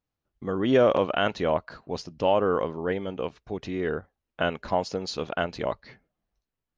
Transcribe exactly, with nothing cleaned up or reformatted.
Maria of Antioch was the daughter of Raymond of Poitiers and Constance of Antioch.